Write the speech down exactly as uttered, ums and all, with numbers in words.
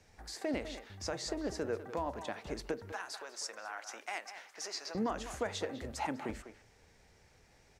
finish. So similar to the Barbour jackets, but that's where the similarity ends, because this is a much fresher and contemporary